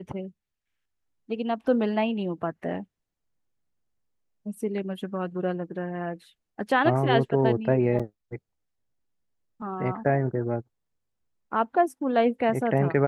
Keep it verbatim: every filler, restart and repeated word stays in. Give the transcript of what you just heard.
थे, लेकिन अब तो मिलना ही नहीं हो पाता है। इसीलिए मुझे बहुत बुरा लग रहा है आज, अचानक हाँ से वो आज तो पता होता नहीं। ही है। एक, एक हाँ। टाइम के बाद। आपका स्कूल लाइफ एक कैसा टाइम था? के